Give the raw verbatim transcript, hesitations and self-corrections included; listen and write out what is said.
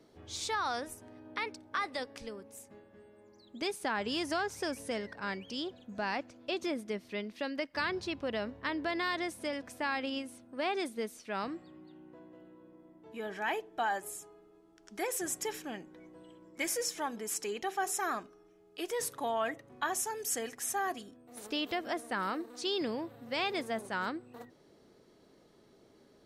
shawls and other clothes. This sari is also silk, auntie, but it is different from the Kanchipuram and Banaras silk saris. Where is this from? You're right, Buzz. This is different. This is from the state of Assam. It is called Assam silk sari. State of Assam? Chinu, where is Assam?